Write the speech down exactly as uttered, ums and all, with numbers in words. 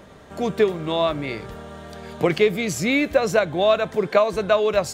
o teu nome, porque visitas agora por causa da oração